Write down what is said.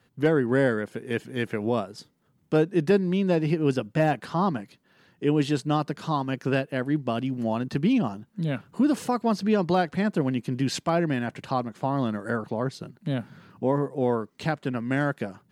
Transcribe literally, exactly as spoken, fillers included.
Very rare if if if it was. But it didn't mean that it was a bad comic. It was just not the comic that everybody wanted to be on. Yeah. Who the fuck wants to be on Black Panther when you can do Spider-Man after Todd McFarlane or Eric Larson? Yeah. Or or Captain America